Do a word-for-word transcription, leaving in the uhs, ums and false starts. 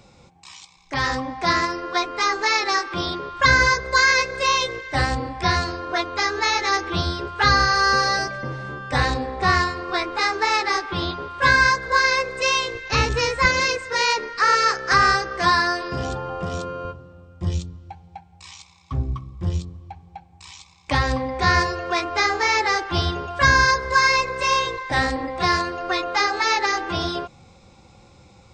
Gung gung with the little green frog one day. Gung gung with the little green frog. Gung gung with the little green frog one day, and his eyes went all gung. Gung gung with the little green frog one day. Gung gung with the little green